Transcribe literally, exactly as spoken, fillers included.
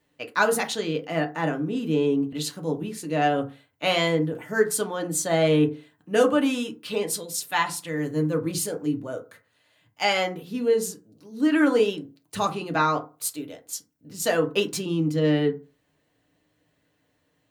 Like, I was actually at, at a meeting just a couple of weeks ago and heard someone say, nobody cancels faster than the recently woke. And he was literally talking about students. So eighteen to